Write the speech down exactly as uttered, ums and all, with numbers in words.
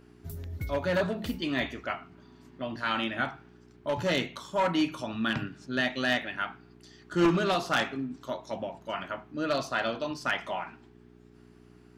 โอเคแล้วผมคิดยังไงเกี่ยวกับรองเท้านี้นะครับโอเคข้อดีของมันแรกๆนะครับคือเมื่อเราใส่ขอขอบอกก่อนนะครับเมื่อเราใส่เราต้องใส่ก่อน